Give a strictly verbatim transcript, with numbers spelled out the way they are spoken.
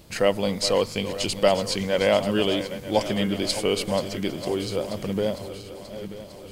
travelling, so I think it's just balancing that out and really locking into this first month to get the boys up and about.